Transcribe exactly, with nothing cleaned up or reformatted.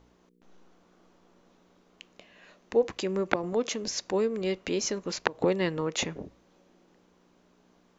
попке мы помочим, спой мне песенку спокойной ночи.